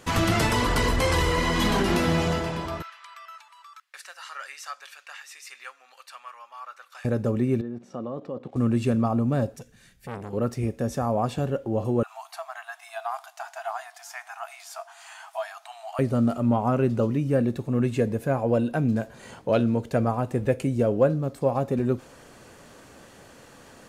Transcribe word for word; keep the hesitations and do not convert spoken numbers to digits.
افتتح الرئيس عبد الفتاح السيسي اليوم مؤتمر ومعرض القاهرة الدولي للاتصالات وتكنولوجيا المعلومات في دورته التاسعة عشر، وهو المؤتمر الذي ينعقد تحت رعاية السيد الرئيس، ويضم أيضا معارض دولية لتكنولوجيا الدفاع والأمن والمجتمعات الذكية والمدفوعات الإلكترونية